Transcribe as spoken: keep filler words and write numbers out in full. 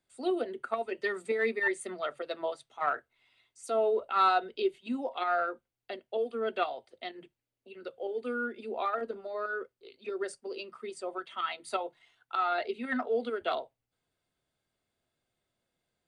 flu and COVID, they're very, very similar for the most part. So um, if you are an older adult, and you know, the older you are, the more your risk will increase over time. So uh, if you're an older adult,